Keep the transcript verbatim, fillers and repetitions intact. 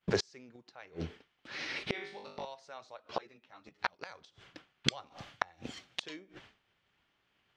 with a single tail. Here is what the bar sounds like played and counted out loud. One and two